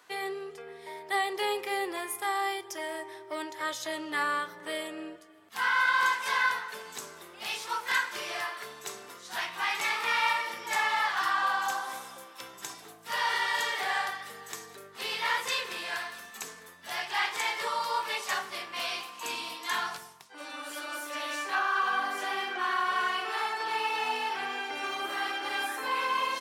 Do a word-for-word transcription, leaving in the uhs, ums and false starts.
Kind, dein Denken ist eitel und haschen nach Wind. Vater, ich ruf nach dir, streck meine Hände aus. Fülle, wieder sie mir, begleite du mich auf dem Weg hinaus. Du suchst mich dort in meinem Leben, du findest mich.